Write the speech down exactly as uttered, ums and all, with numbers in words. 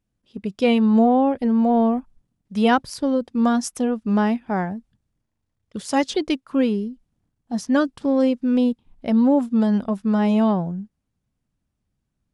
He became more and more the absolute master of my heart, to such a degree as not to leave me a movement of my own.